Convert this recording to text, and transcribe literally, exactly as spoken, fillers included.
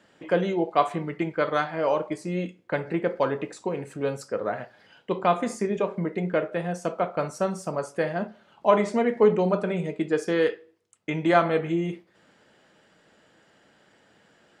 कल ही वो काफ़ी मीटिंग कर रहा है और किसी कंट्री के पॉलिटिक्स को इन्फ्लुएंस कर रहा है। तो काफ़ी सीरीज ऑफ मीटिंग करते हैं, सबका कंसर्न समझते हैं और इसमें भी कोई दो मत नहीं है कि जैसे इंडिया में भी